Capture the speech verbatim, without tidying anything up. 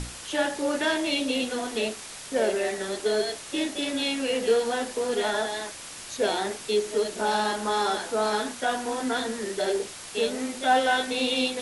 ಶಕುಡನಿ ನಿನುನೆ ಶರಣುದೊತ್ತಿತಿನಿ ವಿಡುವ ಪುರ ಶಾಂತಿ ಸುಧಾಮ ಸ್ವಾಂತಮುನಂದಲ್ ಇಂತಲ ನೀನು